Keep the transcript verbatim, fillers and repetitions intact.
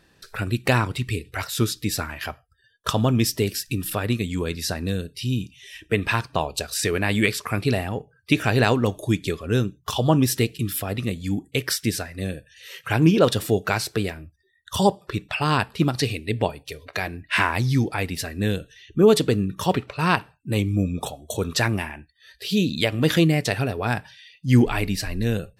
ครั้งที่เก้าที่เพจ Praxis Design ครับ Common Mistakes in Finding a ยู ไอ Designer ที่เป็นภาคต่อจากเสวนา ยู เอ็กซ์ ครั้งที่แล้วที่ครั้งที่แล้วเราคุยเกี่ยวกับเรื่อง Common Mistake in Finding a ยู เอ็กซ์ Designer ครั้งนี้เราจะโฟกัสไปยังข้อผิดพลาดที่มักจะเห็นได้บ่อยเกี่ยวกับการหา ยู ไอ Designer ไม่ว่าจะเป็นข้อผิดพลาดในมุมของคนจ้างงานที่ยังไม่ค่อยแน่ใจเท่าไหร่ว่า ยู ไอ Designer